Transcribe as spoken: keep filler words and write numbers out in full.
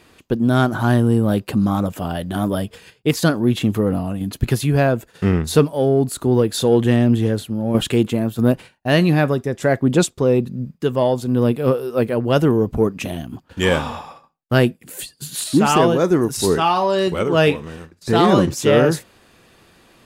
but not highly like commodified. Not like it's not reaching for an audience because you have mm. some old school like soul jams, you have some roller skate jams, and that, and then you have like that track we just played devolves into like a, like a weather report jam. Yeah, like f- solid weather report, solid weather like report, man. solid Damn, jazz. Sir.